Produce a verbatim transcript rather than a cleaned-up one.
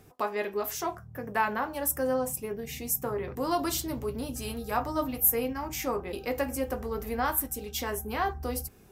повергла в шок, когда она мне рассказала следующую историю. Был обычный будний день, я была в лицее на учебе. Это где-то было двенадцать или час дня, то есть